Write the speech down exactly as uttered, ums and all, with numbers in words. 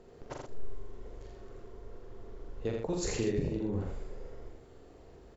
якутские фильмы